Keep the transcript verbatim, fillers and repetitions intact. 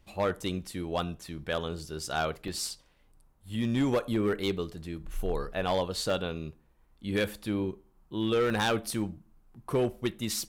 hard thing to want to balance this out, because you knew what you were able to do before, and all of a sudden you have to learn how to cope with this